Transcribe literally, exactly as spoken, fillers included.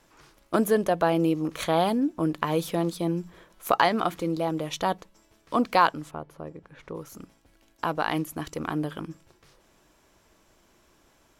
und sind dabei neben Krähen und Eichhörnchen vor allem auf den Lärm der Stadt und Gartenfahrzeuge gestoßen. Aber eins nach dem anderen.